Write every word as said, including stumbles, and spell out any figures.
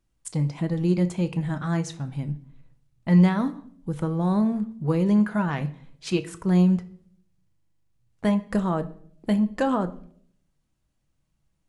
Had Alida taken her eyes from him, and now, with a long, wailing cry, she exclaimed, "Thank God! Thank God!"